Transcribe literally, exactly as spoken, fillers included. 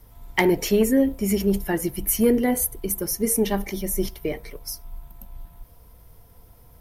Eine These, die sich nicht falsifizieren lässt, ist aus wissenschaftlicher Sicht wertlos.